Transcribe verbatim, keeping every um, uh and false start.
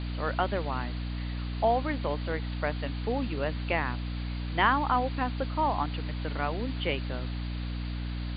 or otherwise. All results are expressed in full U S GAAP. Now I will pass the call on to Mister Raul Jacob.